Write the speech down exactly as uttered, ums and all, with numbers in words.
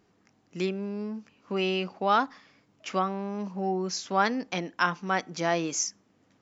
Lim Hwee Hua Chuang Hui Tsuan and Ahmad Jais